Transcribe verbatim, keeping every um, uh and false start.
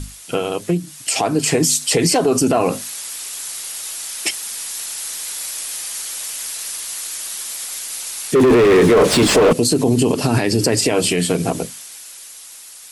呃，被传的全全校都知道了。对对对，给我记错了，不是工作，他还是在教学生他们。